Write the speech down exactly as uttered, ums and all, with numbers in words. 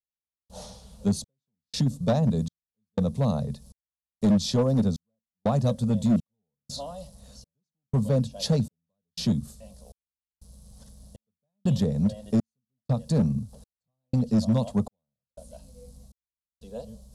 The special sheath bandage has been applied, ensuring it is right up to the due course. Prevent chafing by the sheath. The bandage end is tucked in. Tying is not required. See that?